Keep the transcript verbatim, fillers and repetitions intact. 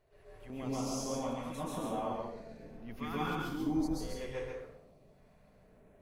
de uma ação nacional, de vários grupos